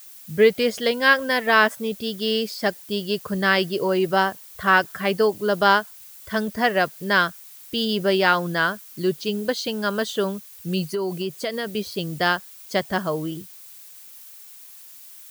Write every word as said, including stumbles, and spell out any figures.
ꯕ꯭ꯔꯤꯇꯤꯁ ꯂꯩꯉꯥꯛꯅ ꯔꯥꯖꯅꯤꯇꯤꯒꯤ ꯁꯛꯇꯤꯒꯤ ꯈꯨꯟꯅꯥꯏꯒꯤ ꯑꯣꯏꯕ ꯊꯥꯛ ꯈꯥꯏꯗꯣꯛꯂꯕ ꯊꯪꯊꯔꯞꯅ ꯄꯤꯕ ꯌꯥꯎꯅ ꯂꯨꯆꯤꯡꯕꯁꯤꯡ ꯑꯃꯁꯨꯡ ꯃꯤꯖꯣꯒꯤ ꯆꯠꯅꯕꯤꯁꯤꯡꯗ ꯆꯠꯊꯍꯧꯏ꯫